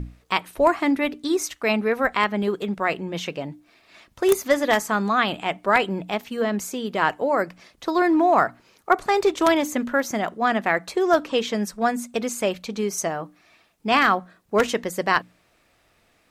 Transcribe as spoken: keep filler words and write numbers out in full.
at four hundred East Grand River Avenue in Brighton, Michigan. Please visit us online at brighton f u m c dot org to learn more, or plan to join us in person at one of our two locations once it is safe to do so. Now, worship is about